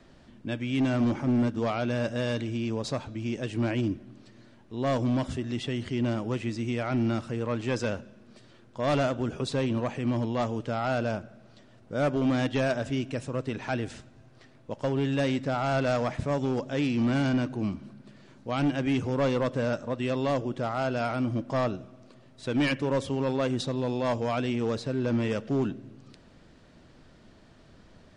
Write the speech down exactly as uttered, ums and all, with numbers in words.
نبينا محمد وعلى آله وصحبه أجمعين. اللهم اغفر لشيخنا وجزه عنا خير الجزاء. قال أبو الحسين رحمه الله تعالى: باب ما جاء في كثرة الحلف، وقول الله تعالى: واحفظوا أيمانكم. وعن أبي هريرة رضي الله تعالى عنه قال: سمعت رسول الله صلى الله عليه وسلم يقول: